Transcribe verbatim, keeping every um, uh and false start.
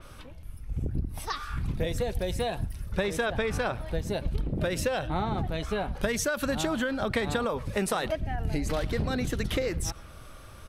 Paisa, paisa. Paisa, paisa. Paisa. Paisa. Ah, paisa. Paisa for the children. Okay, chalo, inside. He's like, give money to the kids.